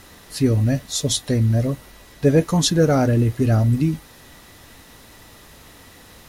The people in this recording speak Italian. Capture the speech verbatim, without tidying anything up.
sostennero, deve considerare le piramidi